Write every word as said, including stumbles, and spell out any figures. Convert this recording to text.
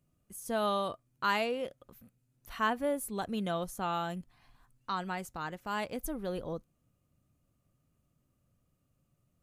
So I have this Let Me Know song on my Spotify. It's a really old